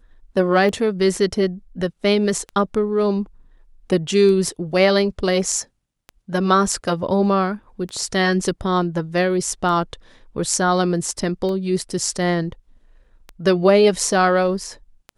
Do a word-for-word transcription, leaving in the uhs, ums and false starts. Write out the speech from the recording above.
the writer visited the famous Upper Room, the Jews' wailing place, the Mosque of Omar, which stands upon the very spot where Solomon's temple used to stand, the Way of Sorrows,